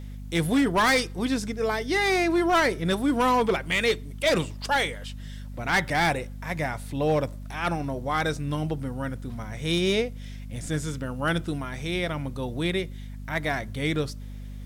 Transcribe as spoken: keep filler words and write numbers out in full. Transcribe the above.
if we right, we just get to like, yay, we right. And if we wrong, be like, man, they Gators were trash. But I got it. I got Florida. I don't know why this number been running through my head. And since it's been running through my head, I'm going to go with it. I got Gators